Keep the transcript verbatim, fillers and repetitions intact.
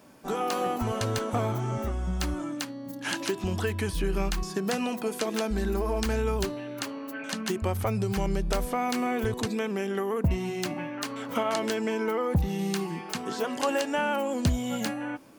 Je vais te montrer que sur un c'est ben on peut faire de la mélo, mélo. T'es pas fan de moi mais ta femme elle écoute mes mélodies. Ah mes mélodies. J'aime trop les Naomi.